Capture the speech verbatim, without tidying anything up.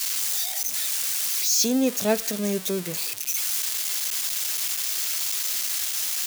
синий трактор на ютубе.